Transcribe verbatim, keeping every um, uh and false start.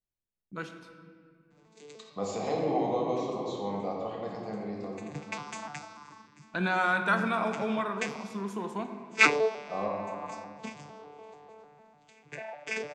مشت. بس حلو موضوع الأقصر وأسوان ده، هتروح هناك هتعمل إيه طيب؟ انا انت عارف ان انا أو- اول مره اروح اصلا الاقصر واسوان. اه.